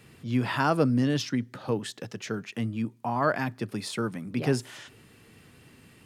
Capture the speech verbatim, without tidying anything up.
you have a ministry post at the church and you are actively serving, because yes.